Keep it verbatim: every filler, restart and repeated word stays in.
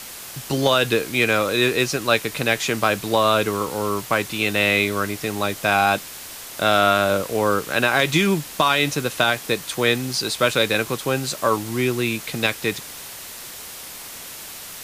blood, you know, it isn't like a connection by blood or, or by D N A or anything like that. Uh, or and I do buy into the fact that twins, especially identical twins, are really connected